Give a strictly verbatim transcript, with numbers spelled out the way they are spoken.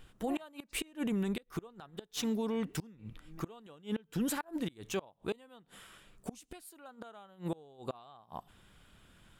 본의 아니게 피해를 입는 게 그런 남자친구를 둔, 그런 연인을 둔 사람들이겠죠. 왜냐면 고시 패스를 한다라는 거가